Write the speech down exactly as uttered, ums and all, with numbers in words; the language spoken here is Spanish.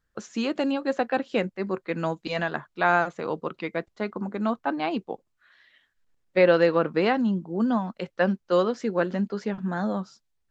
sí he tenido que sacar gente porque no viene a las clases o porque, ¿cachai? Como que no están ni ahí, po. Pero de Gorbea ninguno, están todos igual de entusiasmados.